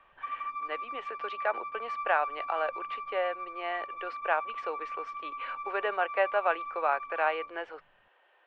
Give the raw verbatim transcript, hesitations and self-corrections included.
Nevím, jestli to říkám úplně správně, ale určitě mě do správných souvislostí uvede Markéta Valíková, která je dnes